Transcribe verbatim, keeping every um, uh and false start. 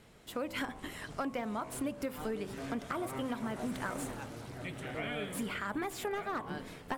Schulter. Und der Mops nickte fröhlich und alles ging nochmal gut aus. Sie haben es schon erraten. Was